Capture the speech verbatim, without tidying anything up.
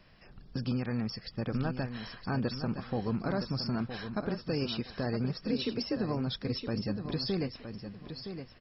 с генеральным секретарем НАТО Андерсом Фогом Расмуссеном о предстоящей в Таллине встрече беседовал наш корреспондент в Брюсселе.